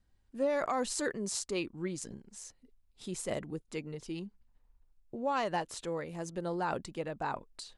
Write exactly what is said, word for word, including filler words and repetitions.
"There are certain state reasons," he said with dignity, "why that story has been allowed to get about.